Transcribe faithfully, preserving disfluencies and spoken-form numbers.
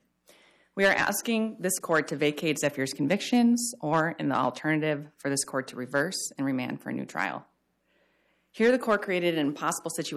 We are asking this court to vacate Zephyr's convictions or, in the alternative, for this court to reverse and remand for a new trial. Here the court created an impossible situation